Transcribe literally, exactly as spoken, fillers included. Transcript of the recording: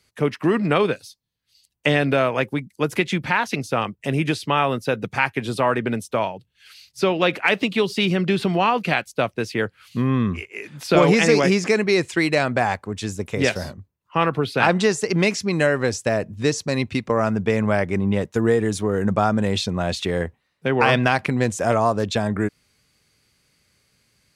Coach Gruden know this. And uh, like, we let's get you passing some. And he just smiled and said, the package has already been installed. So, like, I think you'll see him do some Wildcat stuff this year. Mm. So well, he's, anyway. he's going to be a three-down back, which is the case yes, for him. one hundred percent. I'm just, it makes me nervous that this many people are on the bandwagon, and yet the Raiders were an abomination last year. They were. I am not convinced at all that John Gruden